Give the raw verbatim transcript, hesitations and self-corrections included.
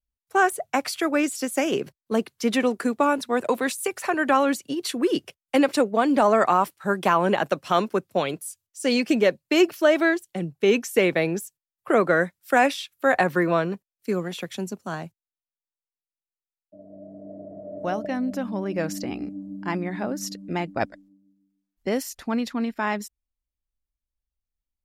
Plus, extra ways to save, like digital coupons worth over six hundred dollars each week and up to one dollar off per gallon at the pump with points. So you can get big flavors and big savings. Kroger, fresh for everyone. Fuel restrictions apply. Welcome to Holy Ghosting. I'm your host, Meg Weber. This twenty twenty-five's